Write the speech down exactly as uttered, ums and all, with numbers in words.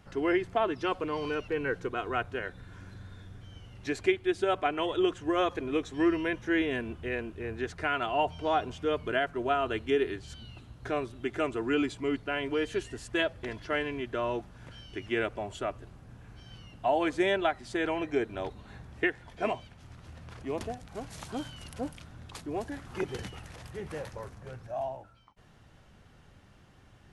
to where he's probably jumping on up in there to about right there. Just keep this up. I know it looks rough and it looks rudimentary and, and, and just kind of off plot and stuff, but after a while they get it. It comes, becomes a really smooth thing. Well, it's just a step in training your dog to get up on something. Always end, like I said, on a good note. Here, come on. You want that? Huh? Huh? Huh? You want that? Get that bird. Get that bird, good dog.